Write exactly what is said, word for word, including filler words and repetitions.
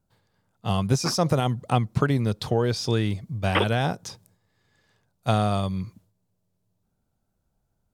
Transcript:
Um, this is something I'm I'm pretty notoriously bad at. Um,